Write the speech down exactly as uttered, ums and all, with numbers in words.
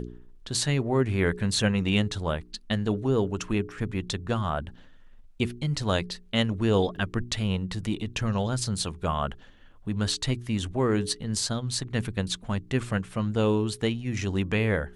To say a word here concerning the intellect and the will which we attribute to God. If intellect and will appertain to the eternal essence of God, we must take these words in some significance quite different from those they usually bear.